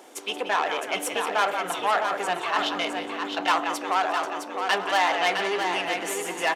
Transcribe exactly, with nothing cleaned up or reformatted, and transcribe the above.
speak about it and speak about it from the heart because I'm passionate about this product. I'm glad, and I really believe that this is exactly